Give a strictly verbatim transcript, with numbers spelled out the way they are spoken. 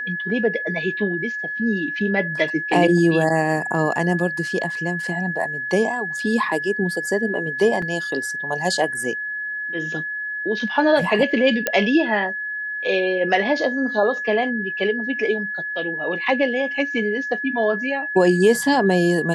أنتم ليه بد نهيتوه؟ لسه في في مادة تتكلموا أيوه، فيها. آه، أنا برضه في أفلام فعلًا بابقى متضايقة، وفي حاجات مسلسلات بابقى متضايقة إن هي خلصت وما لهاش أجزاء. بالضبط. وسبحان الله دي ح الحاجات اللي هي بيبقى ليها آآ ما لهاش أساسًا خلاص كلام بيتكلموا فيه تلاقيهم كتّروها، والحاجة اللي هي تحسّي إن لسه في مواضيع كويسة ما ي ما